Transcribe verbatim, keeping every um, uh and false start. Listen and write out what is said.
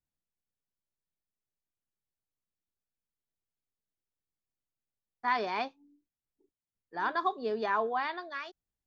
Sao vậy? Lỡ nó hút nhiều dầu quá nó ngấy.